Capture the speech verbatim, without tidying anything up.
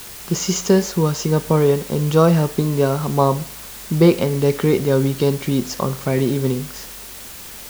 the sisters, who are Singaporean, enjoy helping their mum bake and decorate their weekend treats on Friday evenings.